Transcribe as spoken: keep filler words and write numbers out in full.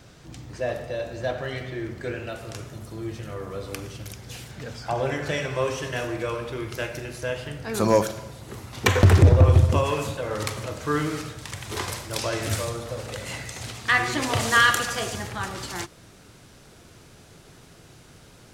Is that, uh, does that bring you to good enough of a conclusion or a resolution? Yes. I'll entertain a motion that we go into executive session. So moved. All those opposed or approved? Nobody opposed? Okay. Action will not be taken upon return.